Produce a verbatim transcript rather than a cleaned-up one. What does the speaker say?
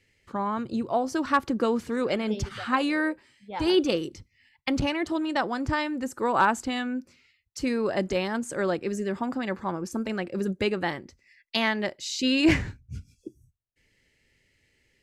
prom, you also have to go through an day entire yeah. day date. And Tanner told me that one time this girl asked him to a dance, or like it was either homecoming or prom. It was something like, it was a big event. And she